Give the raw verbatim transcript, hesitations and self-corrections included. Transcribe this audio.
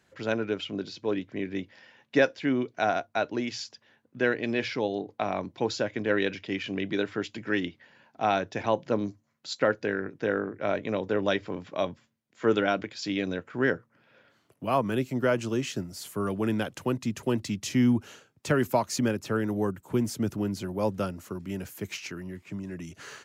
representatives from the disability community get through uh, at least their initial um, post-secondary education, maybe their first degree, uh, to help them start their their uh, you know their life of of further advocacy in their career. Wow! Many congratulations for winning that twenty twenty-two Terry Fox Humanitarian Award. Quinn Smith Windsor, well done for being a fixture in your community.